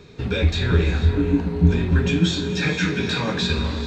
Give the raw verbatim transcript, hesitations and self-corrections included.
Bacteria. They produce tetrabitoxin,